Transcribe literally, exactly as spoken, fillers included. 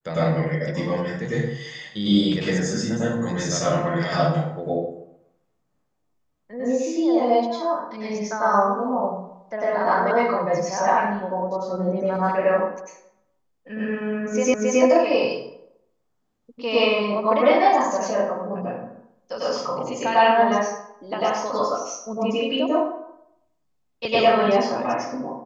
tan negativamente y que necesitan comenzar a manejar un poco. Mm, Sí, de hecho, he estado como tratando de conversar un poco sobre el tema, pero mm, si- siento que, que me comprenden hasta cierto punto. Entonces, como que si cambian las, las cosas un tiempito, ella volvería a sonar, es como,